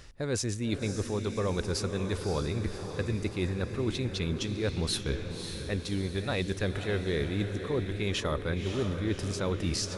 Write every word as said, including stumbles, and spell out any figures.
Ever since the evening before, the barometer suddenly falling had indicated an approaching change in the atmosphere, and during the night the temperature varied, the cold became sharper and the wind veered to the southeast.